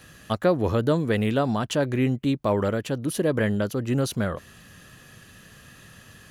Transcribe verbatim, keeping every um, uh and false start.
म्हाका वहदम vanilla matcha green tea पावडराच्या दुसऱ्या ब्रँडाचो जिनस मेळ्ळो.